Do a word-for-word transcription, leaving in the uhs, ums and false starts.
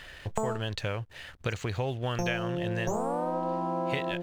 portamento. But if we hold one down and then hit